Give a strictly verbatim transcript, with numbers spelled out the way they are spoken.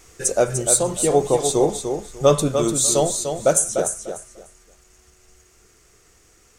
avenue San Piero Corso, vingt-deux, cent, Bastia.